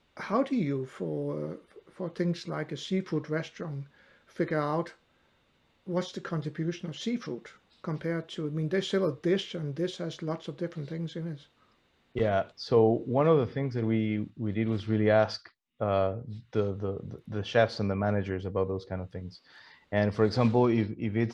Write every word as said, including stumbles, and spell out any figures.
how do you, for for things like a seafood restaurant, figure out what's the contribution of seafood compared to, I mean, they sell a dish and this has lots of different things in it. Yeah, so one of the things that we we did was really ask uh, the, the the chefs and the managers about those kind of things. And for example, if, if it's